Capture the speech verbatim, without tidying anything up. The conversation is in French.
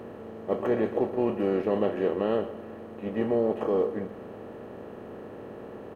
après les propos de Jean-Marc Germain qui démontrent une